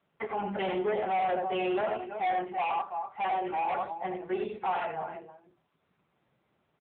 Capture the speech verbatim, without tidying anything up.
comprende Robert Taylor, Helen Fox, Helen Morse, and Reese Ireland.